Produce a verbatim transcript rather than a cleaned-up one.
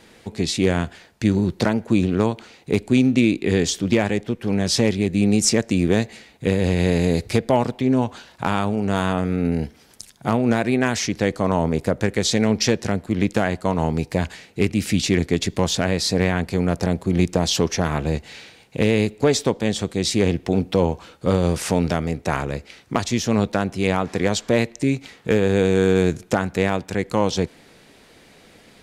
che sia più tranquillo e quindi eh, studiare tutta una serie di iniziative eh, che portino a una, mh, a una rinascita economica, perché se non c'è tranquillità economica è difficile che ci possa essere anche una tranquillità sociale. E questo penso che sia il punto eh, fondamentale, ma ci sono tanti altri aspetti, eh, tante altre cose.